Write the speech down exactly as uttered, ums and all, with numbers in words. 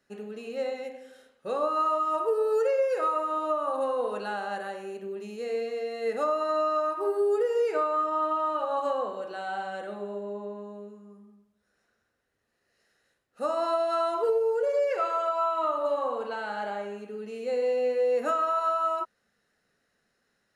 Irulie, oh, oh, la, irulie, oh, oh, la, ro. Oh, oh, la, irulie, oh.